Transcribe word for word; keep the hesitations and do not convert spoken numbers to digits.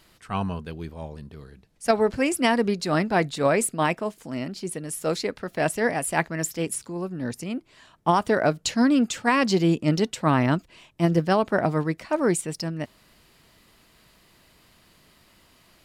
trauma that we've all endured. So we're pleased now to be joined by Joyce Michael Flynn. She's an associate professor at Sacramento State School of Nursing, author of Turning Tragedy into Triumph, and developer of a recovery system that